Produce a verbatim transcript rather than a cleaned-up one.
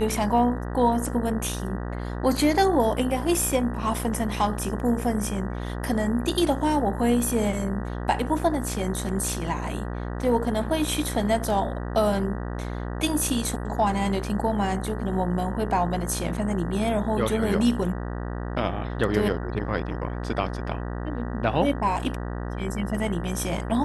有想过过这个问题。我觉得我应该会先把它分成好几个部分先。可能第一的话，我会先把一部分的钱存起来，对，我可能会去存那种嗯定期存款啊，你有听过吗？就可能我们会把我们的钱放在里面，然后就有有有，会利滚，啊、有有对，有有听过有听过，知道知道。然后会把一部分钱先放在里面先，然后。